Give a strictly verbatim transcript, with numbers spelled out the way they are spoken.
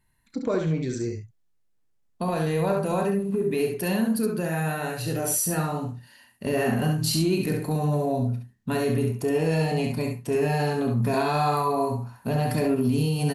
Tu pode me dizer? Olha, eu adoro M P B, tanto da geração eh, antiga, como Maria Bethânia, Caetano, Gal, Ana Carolina.